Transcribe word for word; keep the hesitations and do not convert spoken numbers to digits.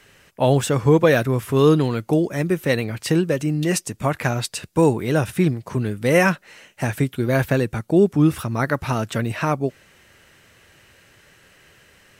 Og så håber jeg, at du har fået nogle gode anbefalinger til, hvad din næste podcast, bog eller film kunne være. Her fik du i hvert fald et par gode bud fra makkerparret Johnny Harbo.